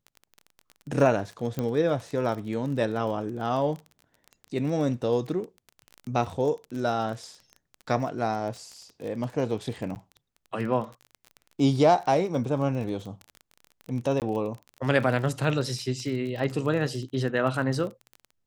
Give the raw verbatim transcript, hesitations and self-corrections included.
raras, como se movía demasiado el avión de al lado a lado. Y en un momento a otro bajó las, cama las eh, máscaras de oxígeno. Ahí va. Y ya ahí me empecé a poner nervioso. En mitad de vuelo. Hombre, para no estarlo, si, si, si hay turbulencias y, y se te bajan eso.